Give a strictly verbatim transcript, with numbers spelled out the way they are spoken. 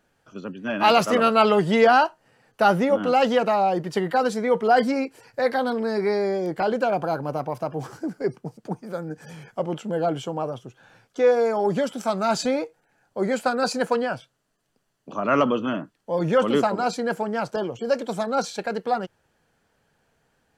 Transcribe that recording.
Ναι, ναι, αλλά στην αναλογία, τα δύο ναι. πλάγια, τα, οι πιτσιρικάδες, οι δύο πλάγοι έκαναν ε, καλύτερα πράγματα από αυτά που, που, που ήταν από τους μεγάλους ομάδας τους. Και ο γιος του Θανάση, ο γιος του Θανάση είναι φωνιάς. Ο Χαράλαμπος, ναι. Ο γιος Πολύ του Θανάση είναι φωνιάς, τέλος. Είδα και το Θανάση σε κάτι πλάνα.